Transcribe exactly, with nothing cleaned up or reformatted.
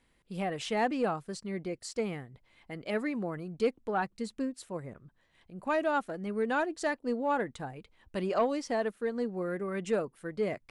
He had a shabby office near Dick's stand, and every morning Dick blacked his boots for him. And quite often they were not exactly watertight, but he always had a friendly word or a joke for Dick.